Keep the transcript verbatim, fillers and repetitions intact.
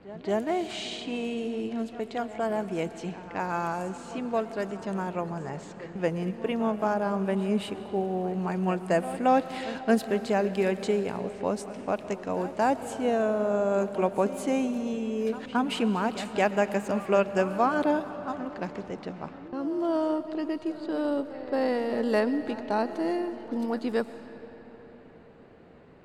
Gele și în special floarea vieții, ca simbol tradițional românesc. Venind primăvara, am venit și cu mai multe flori, în special ghiocei au fost foarte căutați, clopoței, am și maci, chiar dacă sunt flori de vară, am lucrat câte ceva. Am pregătit pe lemn pictate cu motive